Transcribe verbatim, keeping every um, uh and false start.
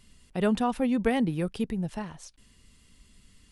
I don't offer you brandy, you're keeping the fast.